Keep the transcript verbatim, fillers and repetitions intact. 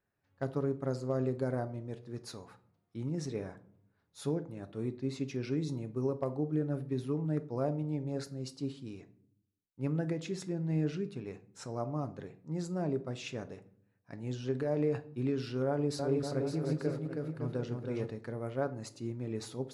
который прозвали горами мертвецов. И не зря. Сотни, а то и тысячи жизней было погублено в безумной пламени местной стихии. Немногочисленные жители, саламандры, не знали пощады. Они сжигали или сжирали своих противников, но даже при этой кровожадности имели собственность.